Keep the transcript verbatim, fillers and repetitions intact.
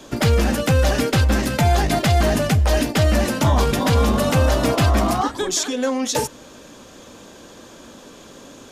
خوشگله اون